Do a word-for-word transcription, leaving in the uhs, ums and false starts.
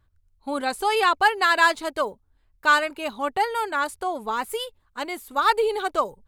હું રસોઈયા પર નારાજ હતો કારણ કે હોટલનો નાસ્તો વાસી અને સ્વાદહીન હતો.